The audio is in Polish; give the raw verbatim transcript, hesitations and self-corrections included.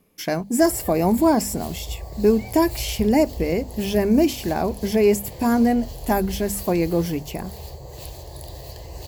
za swoją własność. Był tak ślepy, że myślał, że jest panem także swojego życia.